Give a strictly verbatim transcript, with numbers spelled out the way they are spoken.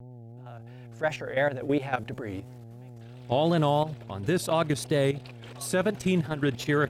uh, fresher air that we have to breathe. All in all, on this August day, seventeen hundred Cherokee